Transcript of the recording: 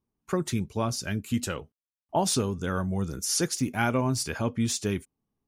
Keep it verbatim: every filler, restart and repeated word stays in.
Protein Plus, and Keto. Also, there are more than sixty add-ons to help you stay